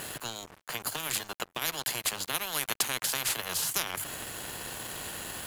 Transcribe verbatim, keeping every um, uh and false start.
conclusion that the Bible teaches not only that taxation is theft,